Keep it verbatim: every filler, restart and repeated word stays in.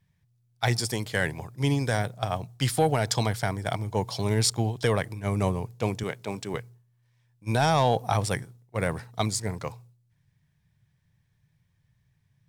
I just didn't care anymore. Meaning that uh, before when I told my family that I'm going to go to culinary school, they were like, no, no, no, don't do it, don't do it. Now I was like, whatever, I'm just going to go.